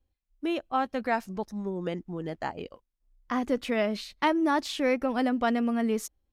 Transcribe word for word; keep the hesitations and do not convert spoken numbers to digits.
may autograph book moment muna tayo. Ate Trish, I'm not sure kung alam pa ng mga list